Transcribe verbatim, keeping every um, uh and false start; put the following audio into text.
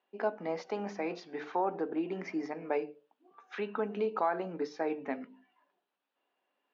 Pick up nesting sites before the breeding season by frequently calling beside them.